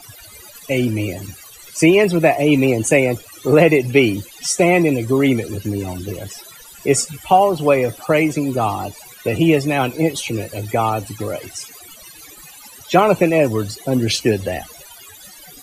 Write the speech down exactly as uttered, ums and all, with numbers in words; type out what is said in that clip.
Amen. So he ends with that amen, saying, let it be. Stand in agreement with me on this. It's Paul's way of praising God that he is now an instrument of God's grace. Jonathan Edwards understood that.